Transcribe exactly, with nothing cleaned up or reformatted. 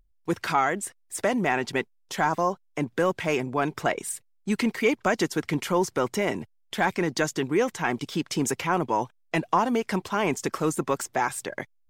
With cards, spend management, travel, and bill pay in one place, you can create budgets with controls built in, track and adjust in real time to keep teams accountable, and automate compliance to close the books faster.